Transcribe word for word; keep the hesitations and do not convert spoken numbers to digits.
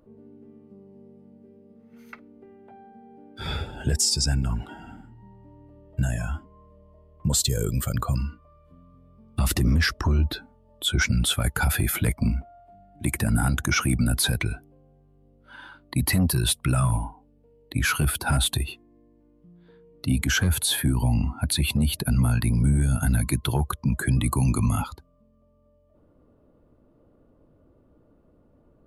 Letzte Sendung. Naja, musste ja irgendwann kommen. Auf dem Mischpult zwischen zwei Kaffeeflecken liegt ein handgeschriebener Zettel. Die Tinte ist blau, die Schrift hastig. Die Geschäftsführung hat sich nicht einmal die Mühe einer gedruckten Kündigung gemacht.